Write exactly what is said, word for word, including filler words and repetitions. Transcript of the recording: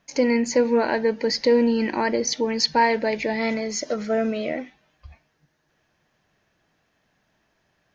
Weston and several other Bostonian artists were inspired by Johannes Vermeer.